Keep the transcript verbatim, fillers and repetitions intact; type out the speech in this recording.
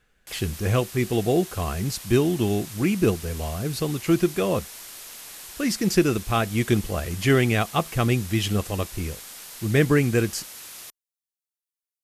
to help people of all kinds build or rebuild their lives on the truth of God. Please consider the part you can play during our upcoming Visionathon appeal, remembering that it's